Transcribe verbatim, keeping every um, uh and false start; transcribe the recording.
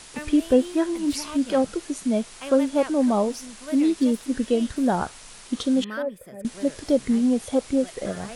People hearing him speak out of his neck, for he had no mouth, immediately began to laugh, which in a short time led to their being as happy as ever.